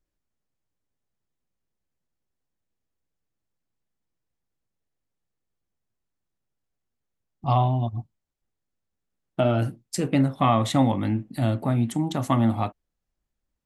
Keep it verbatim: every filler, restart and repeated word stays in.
哦，呃，这边的话，像我们呃，关于宗教方面的话。